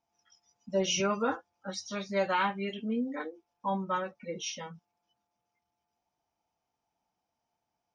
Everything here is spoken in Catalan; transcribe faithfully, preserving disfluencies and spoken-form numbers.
De jove es traslladà a Birmingham, on va créixer.